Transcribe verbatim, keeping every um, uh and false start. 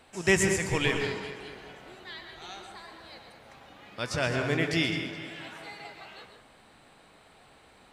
उद्देश्य से खोले। अच्छा, ह्यूमैनिटी।